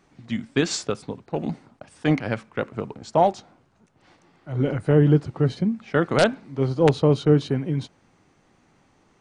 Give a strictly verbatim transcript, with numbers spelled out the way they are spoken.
do this. That's not a problem. I think I have grep available installed. A, a very little question. Sure, go ahead. Does it also search in ins